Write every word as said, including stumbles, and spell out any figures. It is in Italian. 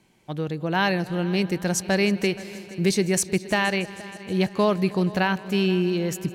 In modo regolare, naturalmente, trasparente, invece di aspettare gli accordi, i contratti stipulati